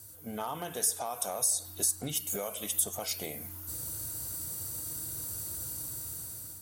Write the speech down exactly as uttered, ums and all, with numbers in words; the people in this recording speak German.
Name des Vaters ist nicht wörtlich zu verstehen.